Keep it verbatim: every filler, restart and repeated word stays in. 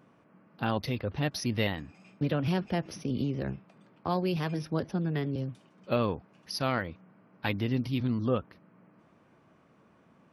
I'll take a Pepsi then. We don't have Pepsi either. All we have is what's on the menu. Oh, sorry. I didn't even look.